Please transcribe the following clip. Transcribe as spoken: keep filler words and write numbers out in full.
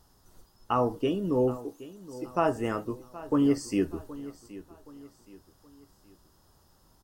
Alguém novo se fazendo conhecido.